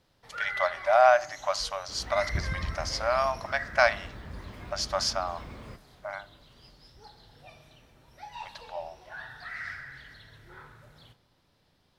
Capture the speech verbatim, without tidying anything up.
espiritualidade, com as suas práticas de meditação? Como é que está aí a situação? É. Muito bom.